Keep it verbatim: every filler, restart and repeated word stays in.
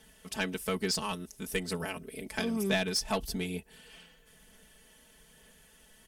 time to focus on the things around me, and kind mm-hmm. of that has helped me